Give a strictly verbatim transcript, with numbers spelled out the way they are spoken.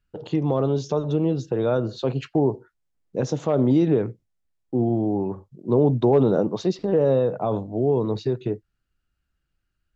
que mora nos Estados Unidos, tá ligado? Só que, tipo, essa família, o, não o dono, né? Não sei se é avô, não sei o quê.